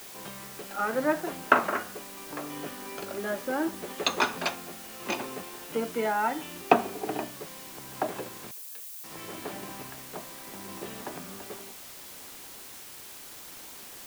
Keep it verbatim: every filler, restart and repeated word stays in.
अदरक, लहसुन ते प्याज